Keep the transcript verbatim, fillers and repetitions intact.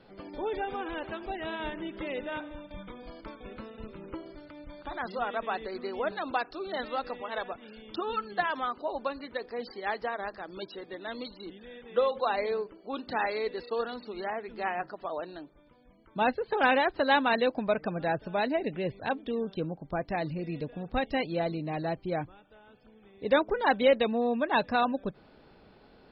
Ku jama'a tambaya ni ke da. Kana so a raba daidai wannan ba tun yanzu aka fara ba. Tun dama ko Ubangiji da kanshi ya jara haka mace da namiji dogwaye guntaye da sauransu ya riga ya kafa wannan. Masu saurari assalamu alaikum barkamu da asuba alheri Grace Abdu ke muku fata alheri da kuma fata iyali na lafiya. Idan kuna biye da mu muna kawo muku